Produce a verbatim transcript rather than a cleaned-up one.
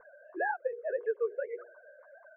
laughing, and it just looks like it.